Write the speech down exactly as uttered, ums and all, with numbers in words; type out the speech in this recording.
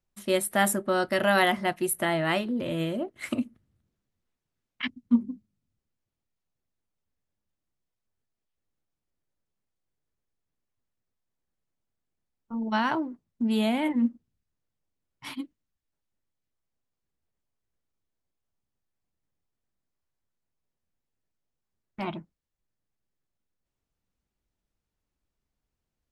Fiesta, supongo que robarás la pista de baile. Wow, bien. Claro.